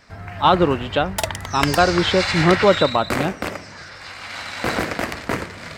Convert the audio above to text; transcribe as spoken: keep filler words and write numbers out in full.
आज रोजीच्या कामगार विषयक महत्त्वाच्या बातम्या.